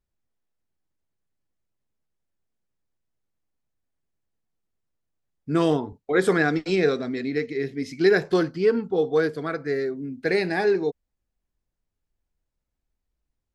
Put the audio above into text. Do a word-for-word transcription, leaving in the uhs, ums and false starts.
No, por eso me da miedo también. Ir en bicicleta es todo el tiempo, puedes tomarte un tren, algo.